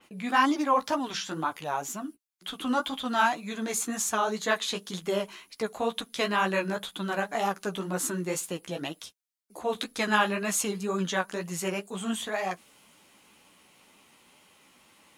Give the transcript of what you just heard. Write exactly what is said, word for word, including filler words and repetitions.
güvenli bir ortam oluşturmak lazım. Tutuna tutuna yürümesini sağlayacak şekilde işte koltuk kenarlarına tutunarak ayakta durmasını desteklemek, koltuk kenarlarına sevdiği oyuncakları dizerek uzun süre ayak